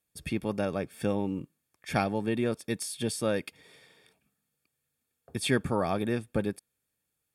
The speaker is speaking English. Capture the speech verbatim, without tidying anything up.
people that like film travel videos. It's just like, it's your prerogative, but it's